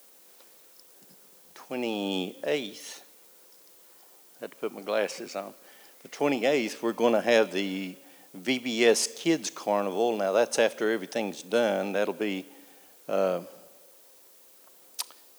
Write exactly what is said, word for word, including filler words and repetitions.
twenty-eighth, I had to put my glasses on. The twenty-eighth, we're going to have the V B S Kids Carnival. Now, that's after everything's done. That'll be uh,